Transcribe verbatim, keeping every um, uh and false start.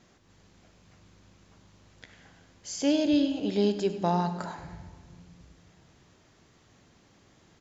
серии леди баг